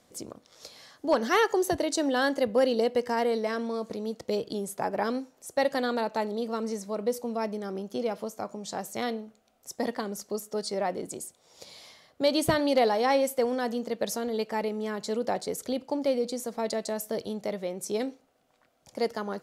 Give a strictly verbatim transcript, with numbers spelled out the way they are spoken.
Bun, hai acum să trecem la întrebările pe care le-am primit pe Instagram. Sper că n-am ratat nimic, v-am zis, vorbesc cumva din amintire, a fost acum șase ani, sper că am spus tot ce era de zis. Medisan Mirela, ea este una dintre persoanele care mi-a cerut acest clip. Cum te-ai decis să faci această intervenție? Cred că am